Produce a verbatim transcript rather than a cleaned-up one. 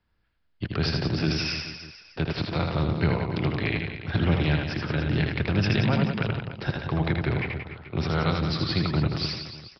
Y pues entonces te resulta peor de lo que lo harían si fuera el día, que también sería malo, pero como que peor. Los agarras en sus cinco minutos.